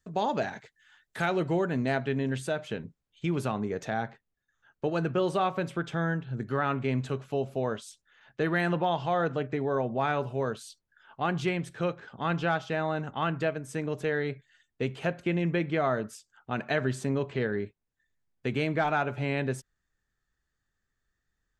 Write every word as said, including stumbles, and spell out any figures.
the ball back. Kyler Gordon nabbed an interception. He was on the attack. But when the Bills offense returned, the ground game took full force. They ran the ball hard like they were a wild horse. On James Cook, on Josh Allen, on Devin Singletary, they kept getting big yards on every single carry. The game got out of hand as